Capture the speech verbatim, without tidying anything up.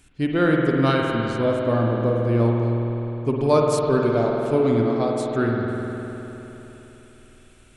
He buried the knife in his left arm above the elbow. The blood spurted out, flowing in a hot stream.